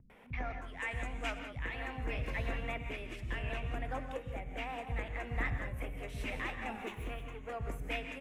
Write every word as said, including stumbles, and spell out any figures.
Healthy, I am wealthy, I am rich, I am that bitch. I am gonna go get that bag, and I am not gonna take your shit. I am protected, well respected.